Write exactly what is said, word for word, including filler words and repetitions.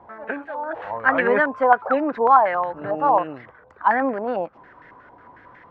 아니 왜냐면 제가 고잉 좋아해요. 그래서 음. 아는 분이